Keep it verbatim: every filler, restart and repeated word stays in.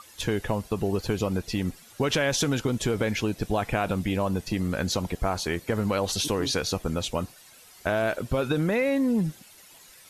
too comfortable with who's on the team, which I assume is going to eventually lead to Black Adam being on the team in some capacity, given what else the story sets up in this one. Uh, but the main